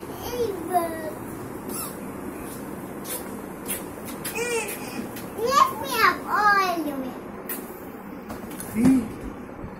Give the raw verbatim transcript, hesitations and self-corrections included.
Let me up all the way. See?